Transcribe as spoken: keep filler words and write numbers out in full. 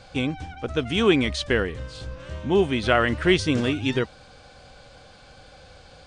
but the viewing experience. Movies are increasingly either